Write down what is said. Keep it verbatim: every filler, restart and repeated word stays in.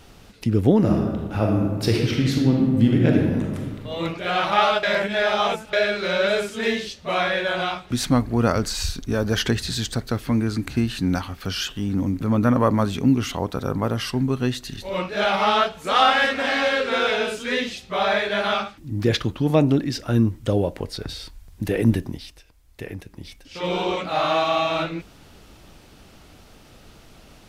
Die Bewohner haben Zechenschließungen wie Beerdigungen. Und da hat er helles Licht bei der Nacht. Bismarck wurde als ja, der schlechteste Stadtteil von Gelsenkirchen nachher verschrien. Und wenn man dann aber mal sich umgeschaut hat, dann war das schon berechtigt. Und er hat sein helles Licht bei der Nacht. Der Strukturwandel ist ein Dauerprozess. Der endet nicht. Der endet nicht. Schon an.